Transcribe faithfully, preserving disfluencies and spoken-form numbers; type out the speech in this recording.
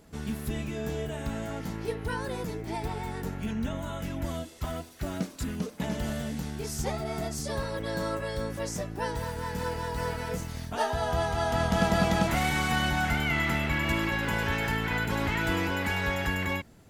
You figure it out. You wrote it in pen. You know how you want our plot to end. You said it and show no room for surprise. Oh.